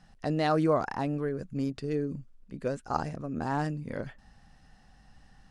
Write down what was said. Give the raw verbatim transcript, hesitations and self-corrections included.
And now you are angry with me too, because I have a man here.